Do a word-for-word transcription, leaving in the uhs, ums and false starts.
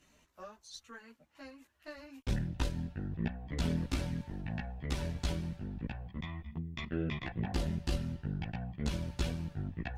astray. Hey, hey.